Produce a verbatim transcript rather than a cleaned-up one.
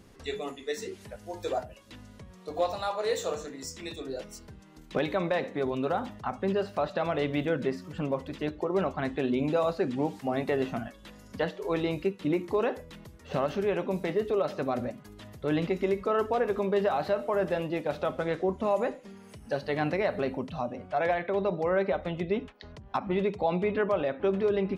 যে কোনো ডিভাইসে এটা করতে পারবেন। তো কথা না বাড়িয়ে সরাসরি স্ক্রিনে চলে যাচ্ছি। ওয়েলকাম ব্যাক প্রিয় বন্ধুরা, আপনি জাস্ট ফার্স্ট আমার এই ভিডিওর ডেসক্রিপশন বক্সটি চেক করবেন, ওখানে একটা লিঙ্ক দেওয়া আছে গ্রুপ মনিটাইজেশনের। জাস্ট ওই লিঙ্কে ক্লিক করে সরাসরি এরকম পেজে চলে আসতে পারবেন। তো ওই লিঙ্কে ক্লিক করার পর এরকম পেজে আসার পরে দেন যে কাজটা আপনাকে করতে হবে জাস্ট এখান থেকে অ্যাপ্লাই করতে হবে। তার আগে আরেকটা কথা বলে রাখি, আপনি যদি আপনি যদি কম্পিউটার বা ল্যাপটপ দিয়ে ওই লিঙ্কে